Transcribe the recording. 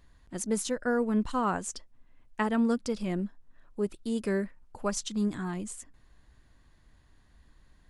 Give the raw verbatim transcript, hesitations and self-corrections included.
As Mister Irwin paused, Adam looked at him with eager, questioning eyes.